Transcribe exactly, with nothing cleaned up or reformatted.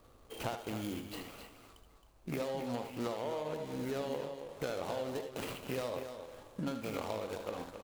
تقیید یا مطلقا یا در حال اختیار، نه در حال حرام.